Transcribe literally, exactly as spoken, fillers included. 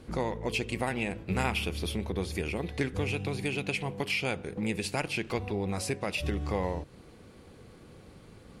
Tylko oczekiwanie nasze w stosunku do zwierząt, tylko że to zwierzę też ma potrzeby. Nie wystarczy kotu nasypać tylko